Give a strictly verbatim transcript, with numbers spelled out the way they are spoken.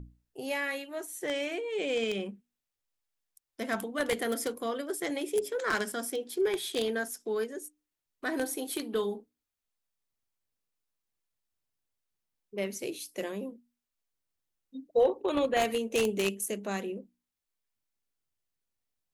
E aí você. Daqui a pouco o bebê tá no seu colo e você nem sentiu nada, só sente mexendo as coisas, mas não sente dor. Deve ser estranho. O corpo não deve entender que você pariu.